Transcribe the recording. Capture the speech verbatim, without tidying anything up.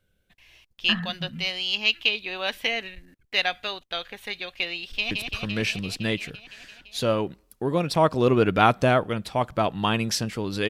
Que cuando te dije que yo iba a ser terapeuta o qué sé yo que dije. It's permissionless nature. So we're going to talk a little bit about that. We're going to talk about mining centralization.